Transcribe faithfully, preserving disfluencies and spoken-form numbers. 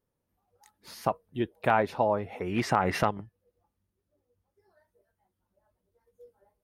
十月芥菜起晒身